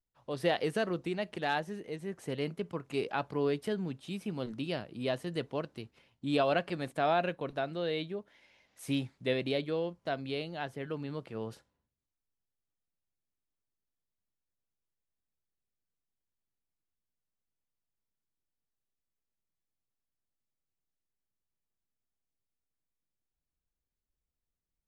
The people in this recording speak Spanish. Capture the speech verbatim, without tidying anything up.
O sea, esa rutina que la haces es excelente porque aprovechas muchísimo el día y haces deporte. Y ahora que me estaba recordando de ello, sí, debería yo también hacer lo mismo que vos.